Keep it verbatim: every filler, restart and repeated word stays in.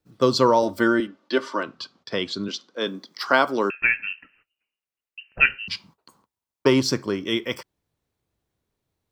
those are all very different takes, and there's and Traveler basically it, it